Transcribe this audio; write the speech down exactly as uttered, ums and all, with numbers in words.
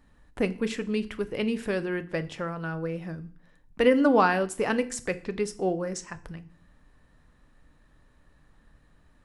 think we should meet with any further adventure on our way home. But in the wilds, the unexpected is always happening.